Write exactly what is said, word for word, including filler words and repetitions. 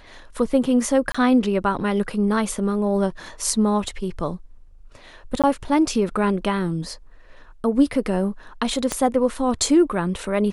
for thinking so kindly about my looking nice among all the smart people. But I've plenty of grand gowns. A week ago I should have said they were far too grand for anything